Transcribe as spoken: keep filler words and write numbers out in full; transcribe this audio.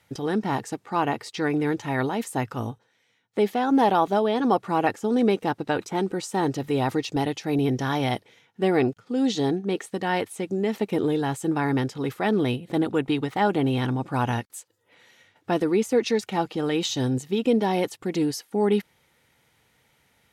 impacts of products during their entire life cycle, they found that although animal products only make up about ten percent of the average Mediterranean diet, their inclusion makes the diet significantly less environmentally friendly than it would be without any animal products. By the researchers' calculations, vegan diets produce forty